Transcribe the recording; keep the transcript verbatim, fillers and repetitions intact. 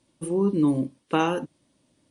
chevaux n'ont pas